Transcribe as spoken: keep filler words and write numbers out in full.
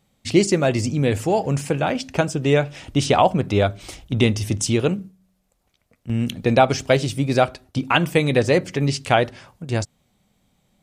Ich lese dir mal diese E-Mail vor und vielleicht kannst du dir, dich ja auch mit der identifizieren. Denn da bespreche ich, wie gesagt, die Anfänge der Selbstständigkeit und die hast